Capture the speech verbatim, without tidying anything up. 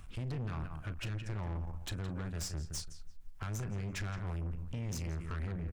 He did not object at all to their reticence, as it made traveling easier for him.